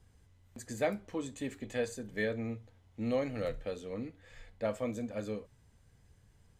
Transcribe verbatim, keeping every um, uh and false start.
Insgesamt positiv getestet werden neunhundert Personen. Davon sind also